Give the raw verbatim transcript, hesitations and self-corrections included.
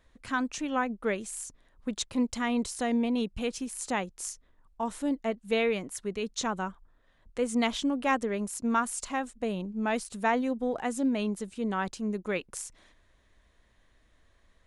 A country like Greece, which contained so many petty states, often at variance with each other, these national gatherings must have been most valuable as a means of uniting the Greeks.